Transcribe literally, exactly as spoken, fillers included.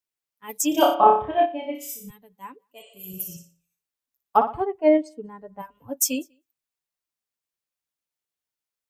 आज अठारह कैरेट सुनार दाम केते? अठारह कैरेट सुनार दाम अछि